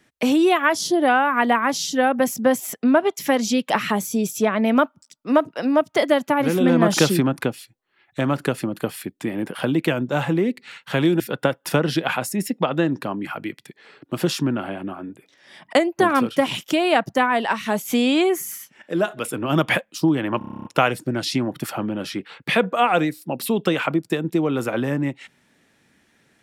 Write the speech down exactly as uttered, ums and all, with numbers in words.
هي عشرة على عشرة بس بس ما بتفرجيك أحاسيس، يعني ما بت ما ب... ما بتقدر تعرف منها شيء. لا لا, لا ما تكفي ما تكفي ايه ما تكفي ما تكفي يعني خليكي عند أهلك، خليهم تفرجي أحاسيسك بعدين كامي حبيبتي، ما فيش منها يعني عندي. أنت عم تحكي بتاع الأحاسيس؟ لا بس إنه أنا بحب شو يعني ما بتعرف منها شيء وما بتفهم منها شيء، بحب أعرف مبسوطة يا حبيبتي أنت ولا زعلانة.